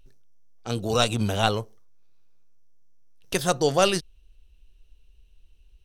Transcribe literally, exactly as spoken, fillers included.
αγκουράκι μεγάλο και θα το βάλεις